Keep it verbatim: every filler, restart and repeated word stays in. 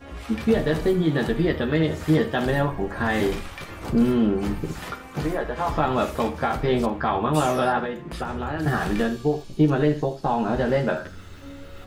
พี่อาจจะได้ยินแต่พี่อาจจะไม่พี่อาจจะจำไม่ได้ว่าของใครอืมพี่อาจจะชอบฟังแบบเก่าๆเพลงเก่าๆมั้งเวลาไปตามร้านอาหารมันจะพวกที่มาเล่นโฟกซองแล้วจะเล่นแบบ